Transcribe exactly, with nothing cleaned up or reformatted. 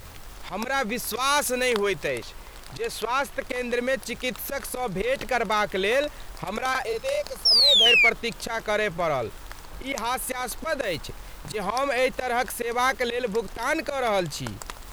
हमरा विश्वास नहि होइत अछि जे स्वास्थ्य केंद्रमे चिकित्सकसँ भेंट करबाक लेल हमरा एतेक समय धरि प्रतीक्षा करय पड़ल। ई हास्यास्पद अछि जे हम एहि तरहक सेवाक लेल भुगतान कऽ रहल छी।